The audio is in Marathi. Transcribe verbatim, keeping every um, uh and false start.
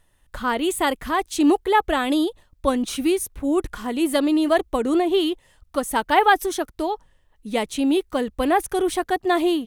खारीसारखा चिमुकला प्राणी पंचवीस फूट खाली जमिनीवर पडूनही कसा काय वाचू शकतो याची मी कल्पनाच करू शकत नाही.